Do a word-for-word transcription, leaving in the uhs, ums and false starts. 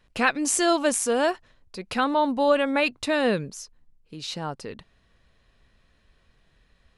"Captain Silver, sir, to come on board and make terms," he shouted.